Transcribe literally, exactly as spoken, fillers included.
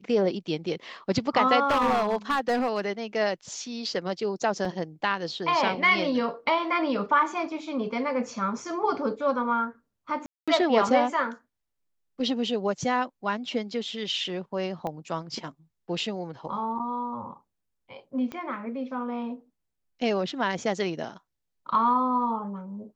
裂了一点点，我就不敢再动了，我哦，怕等会儿我的那个漆什么就造成很大的损哎，那你伤面。有哎，那你有发现就是你的那个墙是木头做的吗？它只不在表面是我家，上。不是不是，我家完全就是石灰红砖墙，不是木头。哦，哎，你在哪个地方嘞？哎，我是马来西亚这里的。哦，难